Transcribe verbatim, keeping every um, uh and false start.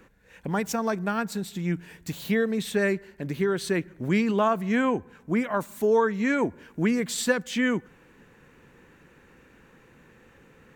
It might sound like nonsense to you to hear me say and to hear us say, we love you. We are for you. We accept you.